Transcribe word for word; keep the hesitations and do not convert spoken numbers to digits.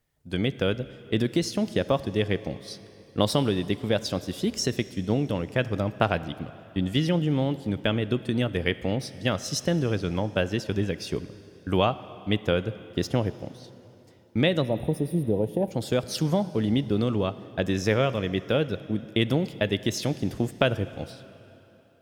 de méthodes et de questions qui apportent des réponses. L'ensemble des découvertes scientifiques s'effectue donc dans le cadre d'un paradigme, d'une vision du monde qui nous permet d'obtenir des réponses via un système de raisonnement basé sur des axiomes. Lois, méthodes, questions-réponses. Mais dans un processus de recherche, on se heurte souvent aux limites de nos lois, à des erreurs dans les méthodes et donc à des questions qui ne trouvent pas de réponse.